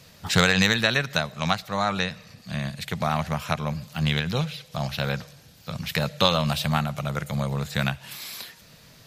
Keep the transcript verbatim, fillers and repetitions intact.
Sobre el nivel de alerta, lo más probable eh, es que podamos bajarlo a nivel dos. Vamos a ver, nos queda toda una semana para ver cómo evoluciona